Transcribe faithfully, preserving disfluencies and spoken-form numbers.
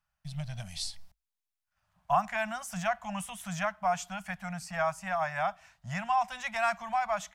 hizmet edemeyiz. Ankara'nın sıcak konusu sıcak başlığı FETÖ'nün siyasi ayağı. yirmi altıncı Genelkurmay Başkanı